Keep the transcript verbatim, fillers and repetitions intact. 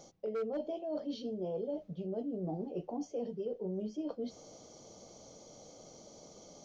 Le modèle originel du monument est conservé au musée russe.